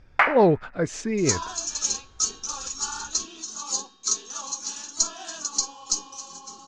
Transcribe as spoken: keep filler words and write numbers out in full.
Oh, I see it.